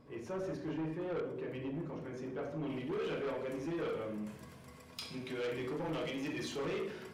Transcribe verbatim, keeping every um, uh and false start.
Et ça, c'est ce que j'ai fait euh, donc, à mes débuts quand je connaissais personne dans le milieu. J'avais organisé, euh, donc, euh, avec des copains, on a organisé des soirées